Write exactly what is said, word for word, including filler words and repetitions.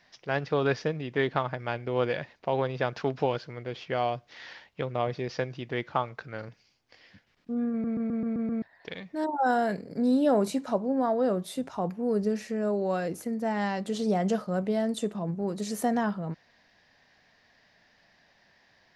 篮球的身体对抗还蛮多的，包括你想突破什么的，需要用到一些身体对抗，可能嗯，对。那你有去跑步吗？我有去跑步，就是我现在就是沿着河边去跑步，就是塞纳河嘛。